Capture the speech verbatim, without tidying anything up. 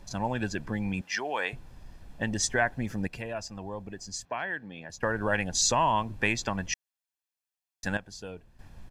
Not only does it bring me joy and distract me from the chaos in the world, but it's inspired me. I started writing a song based on a an episode